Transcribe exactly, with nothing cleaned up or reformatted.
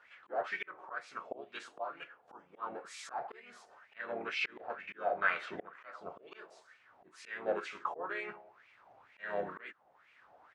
You're actually going to press and hold this button for one second, and I'm going to show you how to do that now. So we're going to press and hold it. It's saying that it's recording, and right